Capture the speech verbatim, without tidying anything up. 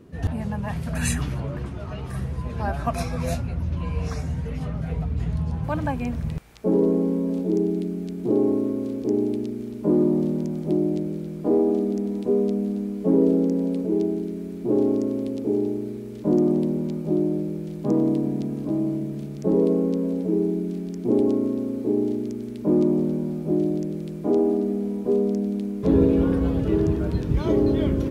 Igen, den där personen. Här har vi. One bag.